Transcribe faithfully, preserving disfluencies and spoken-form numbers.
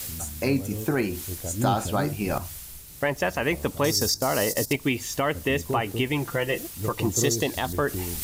eighty-three starts right here. Francesc, I think the place to start, I, I think we start this by giving credit for consistent effort